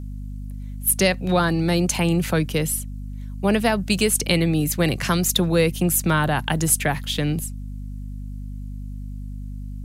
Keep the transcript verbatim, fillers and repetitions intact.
Step one, maintain focus. One of our biggest enemies when it comes to working smarter are distractions.